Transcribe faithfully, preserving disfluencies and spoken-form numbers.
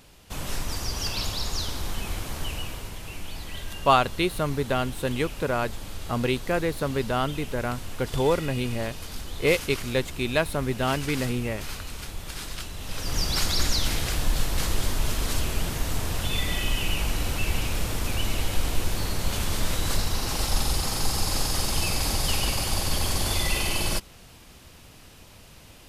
ਭਾਰਤੀ ਸੰਵਿਧਾਨ ਸੰਯੁਕਤ ਰਾਜ ਅਮਰੀਕਾ ਦੇ ਸੰਵਿਧਾਨ ਦੀ ਤਰ੍ਹਾਂ ਕਠੋਰ ਨਹੀਂ ਹੈ, ਇਹ ਇੱਕ ਲਚਕੀਲਾ ਸੰਵਿਧਾਨ ਵੀ ਨਹੀਂ ਹੈ।